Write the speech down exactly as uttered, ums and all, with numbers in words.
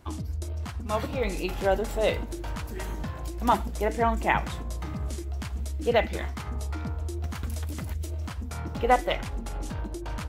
Come over here and eat your other food. Come on, get up here on the couch. Get up here. Get up there.